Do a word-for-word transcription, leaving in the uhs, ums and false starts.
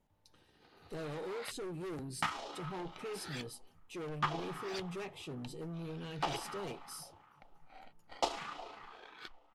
They are also used to hold prisoners during lethal injections in the United States.